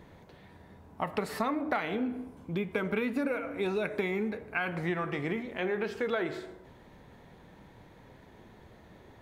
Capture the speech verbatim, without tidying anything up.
After some time, the temperature is attained at zero degree and it is sterilized.